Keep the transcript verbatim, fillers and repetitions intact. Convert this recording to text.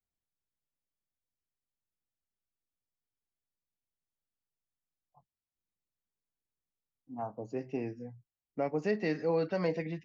Ah, com certeza. Não, com certeza. Eu, eu também, você acredita